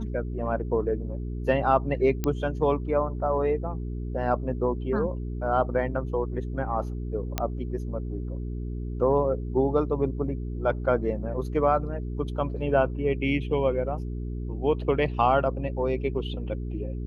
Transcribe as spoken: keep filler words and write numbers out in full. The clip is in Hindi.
करती है हमारे कॉलेज में, चाहे आपने एक क्वेश्चन सोल्व किया उनका होएगा, चाहे आपने दो किए हो, आप रैंडम शॉर्ट लिस्ट में आ सकते हो, आपकी किस्मत हुई तो। तो गूगल तो बिल्कुल ही लक का गेम है। उसके बाद में कुछ कंपनीज आती है डी शो वगैरह, वो थोड़े हार्ड अपने ओए के क्वेश्चन रखती है।